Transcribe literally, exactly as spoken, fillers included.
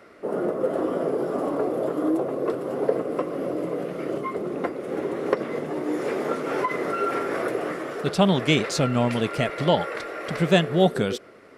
The tunnel gates are normally kept locked to prevent walkers